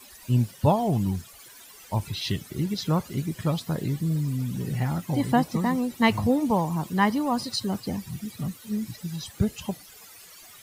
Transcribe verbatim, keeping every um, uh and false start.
en borg nu, officielt. Ikke slot, ikke kloster, ikke en herregård. Det er første gang, ikke? Nej, Kronborg har. Nej, det er jo også et slot, ja. Det er et slot. Mm. Det skal være Spøttrup